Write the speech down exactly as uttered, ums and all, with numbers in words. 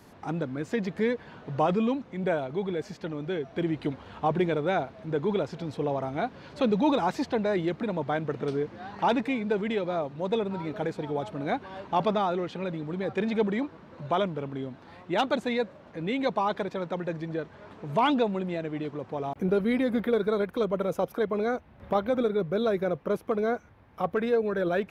அந்த மெசேஜுக்கு பதிலும் இந்த கூகுள் அசிஸ்டன்ட் வந்து தெரிவிக்கும் அப்படிங்கிறத இந்த கூகுள் அசிஸ்டன்ட் சொல்ல வராங்க. ஸோ இந்த கூகுள் அசிஸ்டண்ட்டை எப்படி நம்ம பயன்படுத்துறது, அதுக்கு இந்த வீடியோவை முதல்ல இருந்து நீங்கள் கடைசி வரைக்கும் வாட்ச் பண்ணுங்கள். அப்போ தான் அதில் விஷயங்களை நீங்கள் முழுமையாக தெரிஞ்சிக்க முடியும், பலன் பெற முடியும். என் பேர் சையத், நீங்கள் பார்க்குற சேனல் தமிழ் டெக் ஜிஞ்சர். வாங்க முழுமையான வீடியோக்குள்ளே போகலாம். இந்த வீடியோக்கு கீழே இருக்கிற ரெட் கலர் பட்டனை சப்ஸ்கிரைப் பண்ணுங்கள், பக்கத்தில் இருக்கிற பெல் ஐக்கானை ப்ரெஸ் பண்ணுங்கள். அப்படியே உங்களுடைய லைக்